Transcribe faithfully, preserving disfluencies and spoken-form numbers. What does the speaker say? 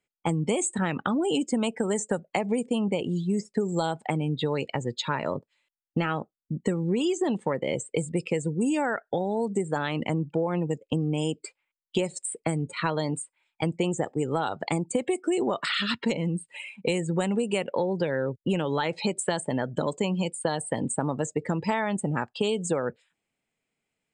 And this time, I want you to make a list of everything that you used to love and enjoy as a child. Now, the reason for this is because we are all designed and born with innate gifts and talents and things that we love. And typically what happens is when we get older, you know, life hits us and adulting hits us, and some of us become parents and have kids, or